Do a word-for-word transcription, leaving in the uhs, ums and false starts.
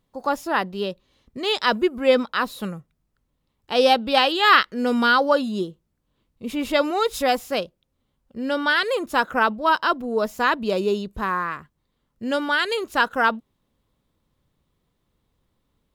kokosrade ne abibrem asono eye biaye a noma wo yie nhwehwemu kire se noma ne ntakraboa abu wo saa biaye yi paa noma ne ntakrab